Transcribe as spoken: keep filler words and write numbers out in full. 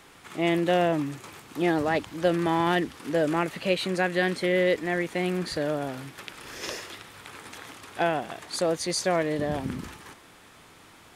and um, you know, like the mod, the modifications I've done to it and everything. So, uh, uh, so let's get started. Um,